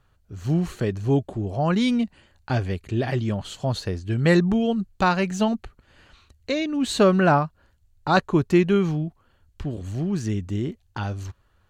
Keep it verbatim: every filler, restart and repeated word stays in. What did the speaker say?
Vous faites vos cours en ligne avec l'Alliance française de Melbourne, par exemple, et nous sommes là, à côté de vous, pour vous aider à vous